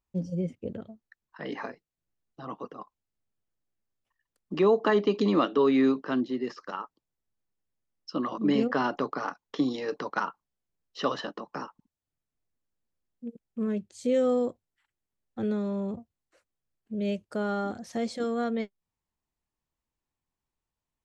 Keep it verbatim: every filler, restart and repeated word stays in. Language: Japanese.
感じですけど。はいはい。なるほど。業界的にはどういう感じですか？そのメー両、カーとか金融とか商社とか。まあ、一応、あの、メーカー、最初はメ